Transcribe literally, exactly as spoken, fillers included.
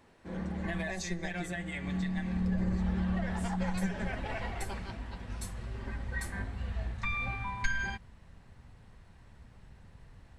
Nem essünk, mert az enyém, úgyhogy nem...